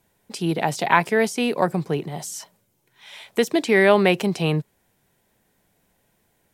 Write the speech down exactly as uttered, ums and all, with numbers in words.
as to accuracy or completeness. This material may contain